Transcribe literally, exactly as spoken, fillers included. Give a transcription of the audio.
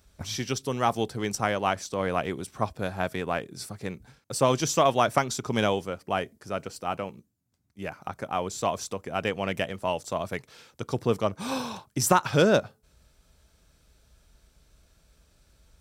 she just unravelled her entire life story. Like, it was proper heavy. Like, it's fucking... So I was just sort of like, thanks for coming over. Like, because I just, I don't... Yeah, I, I was sort of stuck. I didn't want to get involved, sort of thing. The couple have gone, oh, is that her?